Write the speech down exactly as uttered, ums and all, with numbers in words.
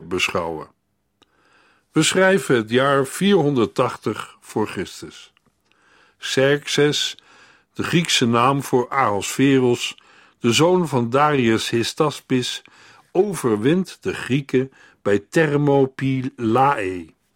beschouwen. We schrijven het jaar vierhonderdtachtig voor Christus. Xerxes, de Griekse naam voor Ahasveros, de zoon van Darius Hystaspes, overwint de Grieken bij Thermopylae.